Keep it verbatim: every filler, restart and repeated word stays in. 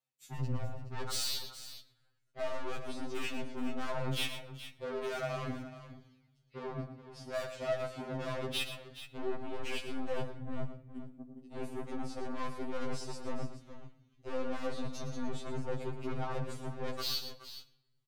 Looks uh, representation of human knowledge. Go down. Snapshot of human knowledge. It will be interesting that if we can send off the nervous system that allows you to do stuff like your knowledge from books.